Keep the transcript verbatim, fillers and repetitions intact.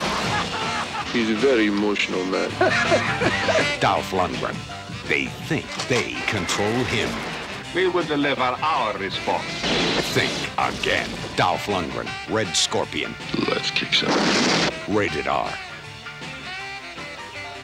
He's a very emotional man. Dolph Lundgren. They think they control him. We will deliver our response. Think again. Dolph Lundgren, Red Scorpion. Let's kick some. Rated R.